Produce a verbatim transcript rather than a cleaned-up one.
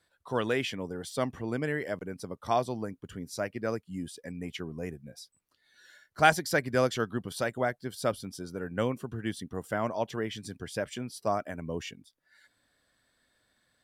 correlation, although there is some preliminary evidence of a causal link between psychedelic use and nature-relatedness. Classic psychedelics are a group of psychoactive substances that are known for producing profound alterations in perceptions, thought, and emotions.